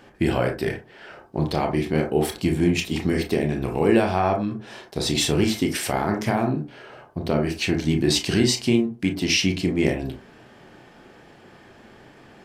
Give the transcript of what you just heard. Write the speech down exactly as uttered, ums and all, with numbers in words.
wie heute. Und da habe ich mir oft gewünscht, ich möchte einen Roller haben, dass ich so richtig fahren kann. Und da habe ich gesagt, liebes Christkind, bitte schicke mir einen